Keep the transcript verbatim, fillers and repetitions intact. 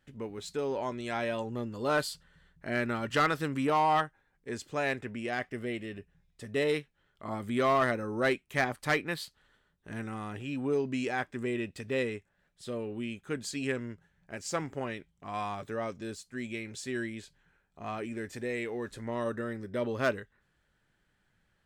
but was still on the I L nonetheless. And uh, Jonathan Villar is planned to be activated today. Uh, Villar had a right calf tightness, and uh, he will be activated today. So we could see him at some point uh, throughout this three-game series, uh, either today or tomorrow during the doubleheader.